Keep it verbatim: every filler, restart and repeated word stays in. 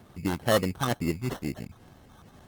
is a carbon copy of this version.